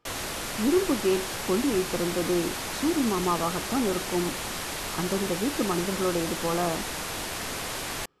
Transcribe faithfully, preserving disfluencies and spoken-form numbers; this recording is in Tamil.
இரும்பு கேட் கொண்டு வைத்திருந்தது சூரி மாமாவாகத்தான் இருக்கும். அந்தந்த வீட்டு மனிதர்களோட இது போல